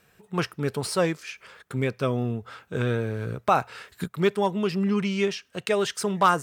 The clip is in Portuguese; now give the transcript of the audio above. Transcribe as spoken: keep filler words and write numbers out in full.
mas que metam saves, que metam, uh, pá, que, que metam algumas melhorias, aquelas que são básicas.